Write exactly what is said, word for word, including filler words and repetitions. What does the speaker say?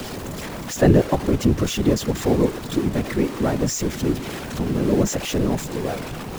Standard operating procedures were followed to evacuate riders safely from the lower section of the ride.